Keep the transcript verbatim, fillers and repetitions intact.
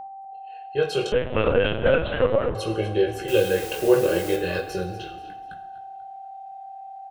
Hierzu trägt man einen Wertherbanzug, in den viele Elektroden eingenäht sind.